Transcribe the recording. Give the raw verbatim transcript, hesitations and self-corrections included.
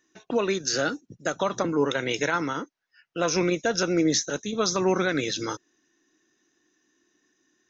Actualitza, d'acord amb l'organigrama, les unitats administratives de l'organisme.